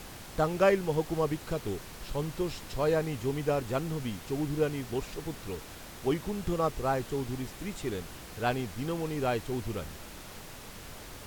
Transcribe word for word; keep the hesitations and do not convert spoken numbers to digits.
টাঙ্গাইল মহকুমা বিখ্যাত সন্তোষ ছয়আনী জমিদার জাহ্নবী চৌধুরানীর পোষ্যপুত্র বৈকুণ্ঠনাথ রায় চৌধুরীর স্ত্রী ছিলেন রানী দিনমণি রায় চৌধুরানী